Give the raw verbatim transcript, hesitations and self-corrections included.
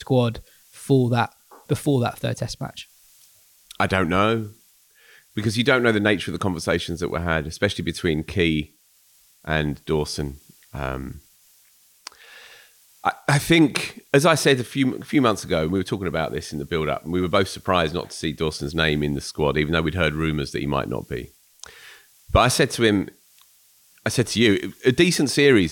squad for that before that third test match? I don't know, because you don't know the nature of the conversations that were had, especially between Key and Dawson. Um, I, I think, as I said a few a few months ago, we were talking about this in the build-up, and we were both surprised not to see Dawson's name in the squad, even though we'd heard rumours that he might not be. But I said to him, I said to you, a decent series